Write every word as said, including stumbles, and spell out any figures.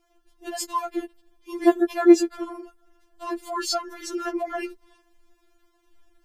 In his pocket, he never carries a comb, but for some reason I'm already